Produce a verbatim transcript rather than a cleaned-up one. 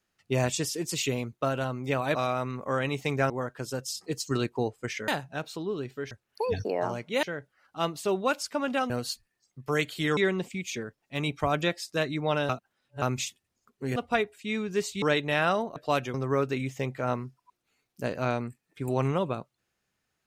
Yeah, it's just it's a shame, but um, you know, I um or anything down the work because that's it's really cool for sure. Yeah, absolutely for sure. Thank yeah. you. Like yeah, sure. Um, so what's coming down the break here here in the future? Any projects that you want to um sh- the pipe few this year right now? A project on the road that you think um that um people want to know about?